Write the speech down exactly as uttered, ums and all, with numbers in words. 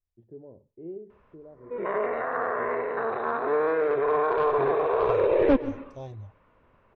Justement, et cela répond. Time.